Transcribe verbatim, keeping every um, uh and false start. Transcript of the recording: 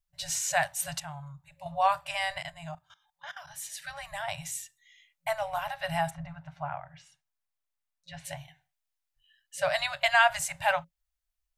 It just sets the tone. People walk in and they go, wow, this is really nice. And a lot of it has to do with the flowers. Just saying. So anyway, and obviously petal